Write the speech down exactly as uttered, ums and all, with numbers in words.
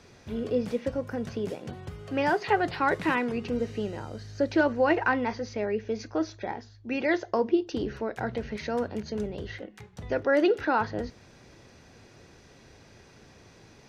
is difficult conceiving. Males have a hard time reaching the females, so to avoid unnecessary physical stress, breeders O P T for artificial insemination. The birthing process